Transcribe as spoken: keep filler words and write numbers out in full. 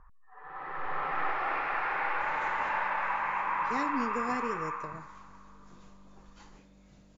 Я не говорил этого.